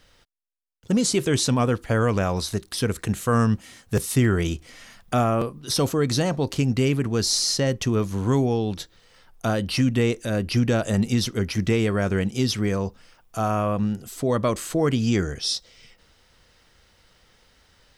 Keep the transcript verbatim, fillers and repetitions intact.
Let me see if there's some other parallels that sort of confirm the theory. Uh, so, for example, King David was said to have ruled uh, Judah, uh, Judah and Israel, or Judea rather, and Israel um, for about forty years.